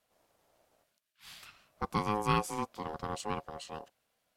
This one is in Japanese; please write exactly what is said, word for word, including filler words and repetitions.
だって全然 エスゼット でも楽しめるかもしれん。